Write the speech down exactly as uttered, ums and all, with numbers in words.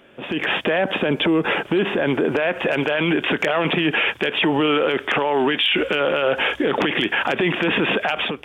six steps and to this and that, and then it's a guarantee that you will uh, grow rich uh, uh, quickly. I think this is absolute